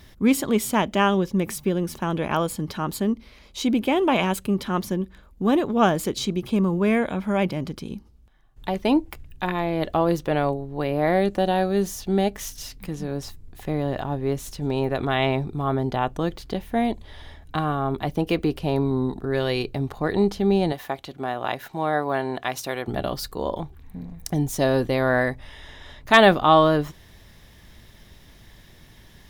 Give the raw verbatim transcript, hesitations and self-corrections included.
recently sat down with Mixed Feelings founder Allison Thompson, she began by asking Thompson when it was that she became aware of her identity. I think I had always been aware that I was mixed because it was fairly obvious to me that my mom and dad looked different. Um, I think it became really important to me and affected my life more when I started middle school. Mm. And so there were kind of all of